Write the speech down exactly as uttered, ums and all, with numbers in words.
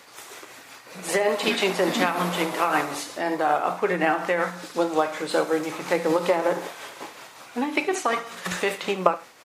Zen Teachings in Challenging Times, and uh, I'll put it out there when the lecture's over, and you can take a look at it. And I think it's like fifteen bucks.